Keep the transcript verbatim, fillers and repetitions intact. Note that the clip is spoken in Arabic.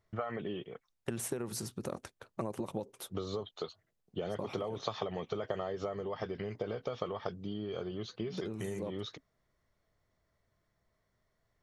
بعمل ايه؟ السيرفيسز بتاعتك، انا اتلخبطت. بالظبط. يعني انا كنت صح الاول كده. صح لما قلت لك انا عايز اعمل واحد اتنين تلاته، فالواحد دي ادي يوز كيس، اتنين دي يوز بالظبط.